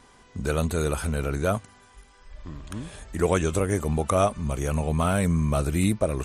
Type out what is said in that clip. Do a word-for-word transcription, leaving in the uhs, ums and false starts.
delante de la Generalidad. Uh-huh. Y luego hay otra que convoca Mariano Gomá en Madrid para los